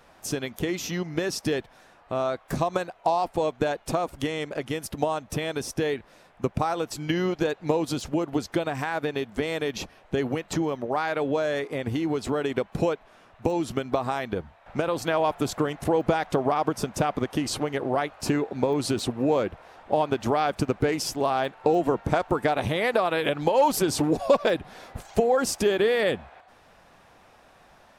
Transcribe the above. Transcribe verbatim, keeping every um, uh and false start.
And in case you missed it, uh, coming off of that tough game against Montana State, the Pilots knew that Moses Wood was going to have an advantage. They went to him right away, and he was ready to put Bozeman behind him. Meadows now off the screen. Throw back to Robertson, top of the key. Swing it right to Moses Wood. On the drive to the baseline, over Pepper. Got a hand on it, and Moses Wood forced it in.